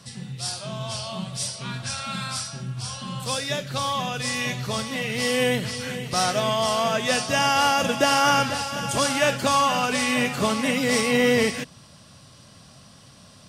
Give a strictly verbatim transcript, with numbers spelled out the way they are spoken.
تو یه کاری کنی برای دردم، تو یه کاری کنی